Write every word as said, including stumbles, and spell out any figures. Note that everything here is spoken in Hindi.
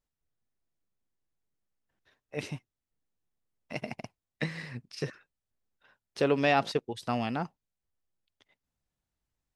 च- चलो मैं आपसे पूछता हूँ, है ना।